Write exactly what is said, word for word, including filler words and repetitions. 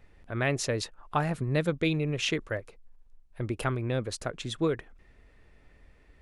A man says, "I have never been in a shipwreck," and becoming nervous touches wood.